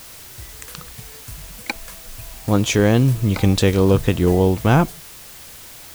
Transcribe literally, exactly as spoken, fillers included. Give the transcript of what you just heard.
Once you're in, you can take a look at your world map.